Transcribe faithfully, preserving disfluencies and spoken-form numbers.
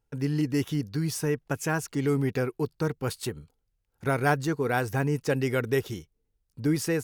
दिल्लीदेखि दुई सय पचास किलोमिटर उत्तर पश्चिम र राज्यको राजधानी चण्डीगढदेखि दुई सय